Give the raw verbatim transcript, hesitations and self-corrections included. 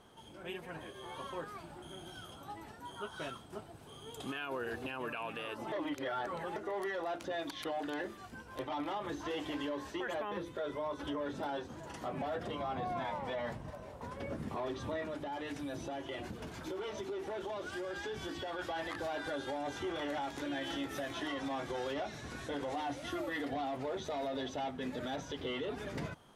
Right in front of it. A horse. Look, Ben. Look. Now we're now we're all dead. We got. Look over your left hand shoulder. If I'm not mistaken, you'll see horse that bomb. This Przewalski horse has a marking on his neck there. I'll explain what that is in a second. So basically, Przewalski horses discovered by Nikolai Przewalski later half of the nineteenth century in Mongolia. They're the last true breed of wild horse. All others have been domesticated.